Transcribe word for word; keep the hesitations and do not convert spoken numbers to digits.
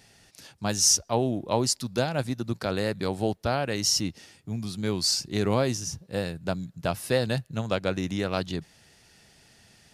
Mas ao, ao estudar a vida do Caleb, ao voltar a esse, um dos meus heróis é, da, da fé, né? Não da galeria lá de